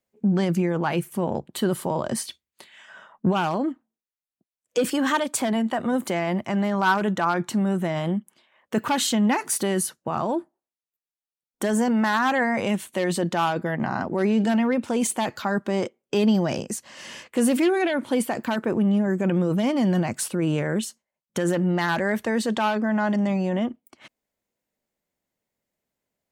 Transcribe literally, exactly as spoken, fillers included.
live your life full to the fullest? Well, if you had a tenant that moved in and they allowed a dog to move in, the question next is, well, does it matter if there's a dog or not? Were you going to replace that carpet anyways? Because if you were going to replace that carpet when you were going to move in in the next three years, does it matter if there's a dog or not in their unit?